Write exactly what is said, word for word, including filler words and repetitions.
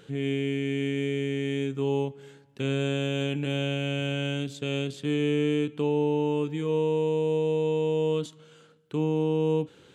Pido, te necesito, Dios, tu